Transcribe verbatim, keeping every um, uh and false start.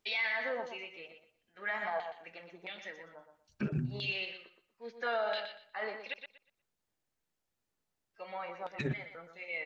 Ya nada, eso es así de que dura nada, de que ni siquiera un segundo. Y justo, Ale, creo que como es horrible, entonces